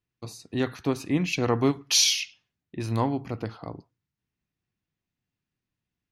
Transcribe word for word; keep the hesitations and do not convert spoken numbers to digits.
як хтось інший робив «тш» і знову притихало.